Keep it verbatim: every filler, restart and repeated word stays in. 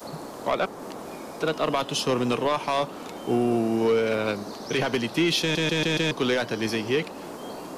وعلى الأقل ثلاث أربعة أشهر من الراحة وريهابيليتيشن كلياتها اللي زي هيك.